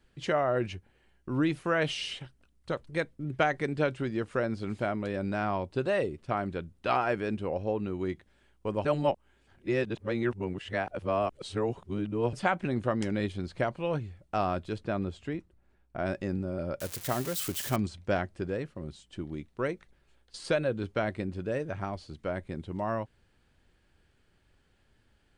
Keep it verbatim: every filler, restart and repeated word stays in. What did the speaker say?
Charge, refresh, t- get back in touch with your friends and family. And now, today, time to dive into a whole new week with a whole more. What's happening from your nation's capital, uh, just down the street uh, in the at the Congress, which comes back today from its two-week break. Senate is back in today. The House is back in tomorrow.